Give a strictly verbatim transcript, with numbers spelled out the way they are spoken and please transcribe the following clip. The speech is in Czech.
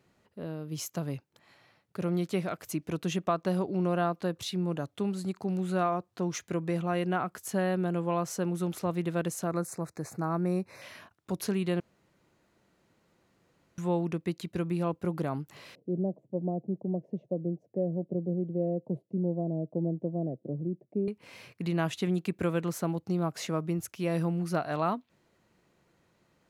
výstavy. Kromě těch akcí, protože pátého února to je přímo datum vzniku muzea, to už proběhla jedna akce, jmenovala se Muzeum slavy devadesát let slavte s námi. Po celý den dvou do pěti probíhal program. Jednak v památníku Maxe Švabinského proběhly dvě kostýmované, komentované prohlídky, kdy návštěvníky provedl samotný Max Švabinský a jeho muza Ela.